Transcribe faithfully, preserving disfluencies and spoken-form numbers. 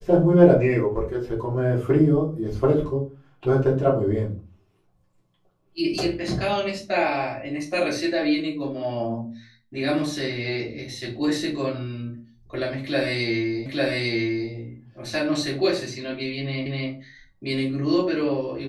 Este es muy veraniego porque se come frío y es fresco, entonces te entra muy bien. Y, y el pescado en esta, en esta receta viene como, digamos, eh, eh, se cuece con, con la mezcla de, mezcla de, o sea, no se cuece, sino que viene, viene, viene crudo, pero